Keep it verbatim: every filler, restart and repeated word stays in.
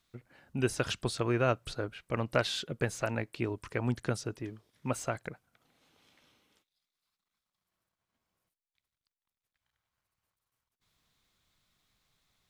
dessa responsabilidade, percebes? Para não estás a pensar naquilo, porque é muito cansativo. Massacra.